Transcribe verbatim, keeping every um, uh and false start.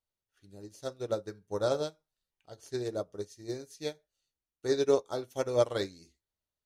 Finalizando la temporada, accede a la presidencia Pedro Alfaro Arregui.